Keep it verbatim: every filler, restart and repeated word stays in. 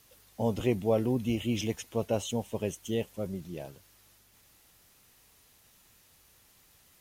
André Boileau dirige l'exploitation forestière familiale.